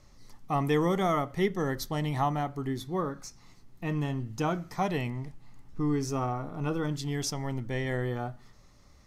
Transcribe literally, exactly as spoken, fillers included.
Um, they wrote out a paper explaining how MapReduce works, and then Doug Cutting, who is uh, another engineer somewhere in the Bay Area,